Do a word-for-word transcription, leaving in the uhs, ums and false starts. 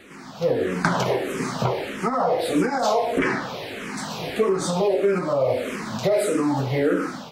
Alright, so now I'll put us a little bit of a gusset over here.